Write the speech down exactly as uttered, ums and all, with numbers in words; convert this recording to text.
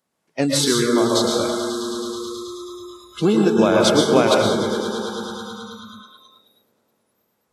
and cereal oxide. Clean the glass with glass cleaner.